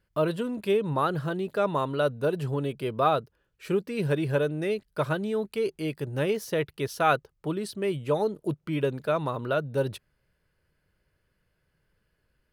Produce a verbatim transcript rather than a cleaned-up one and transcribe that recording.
अर्जुन के मानहानि का मामला दर्ज होने के बाद, श्रुति हरिहरन ने कहानियों के एक नए सेट के साथ पुलिस में यौन उत्पीड़न का मामला दर्ज